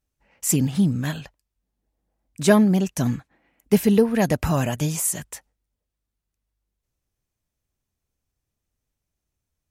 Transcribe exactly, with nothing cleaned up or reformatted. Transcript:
sin himmel. John Milton, Det förlorade paradiset.